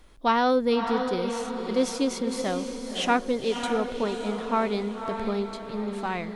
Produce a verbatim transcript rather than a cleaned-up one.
While they did this, Odysseus himself sharpened it to a point and hardened the point in the fire.